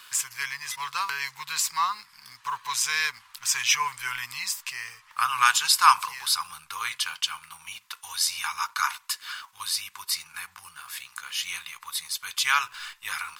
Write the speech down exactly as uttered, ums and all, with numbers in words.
Cet violinist moldav, Hugo Desman, propose să joc un violinist que... Anul acesta am propus amândoi ceea ce am numit o zi à la carte. O zi puțin nebună, fiindcă și el e puțin special, iar în